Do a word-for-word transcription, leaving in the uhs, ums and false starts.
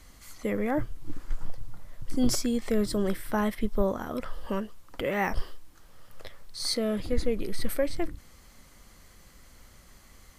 There we are. You can see there's only five people allowed. Hold on. Yeah. So here's what I do. So first I have